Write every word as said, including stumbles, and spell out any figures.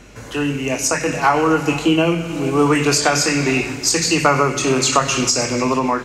During the uh, second hour of the keynote, we will be discussing the sixty-five oh two instruction set in a little more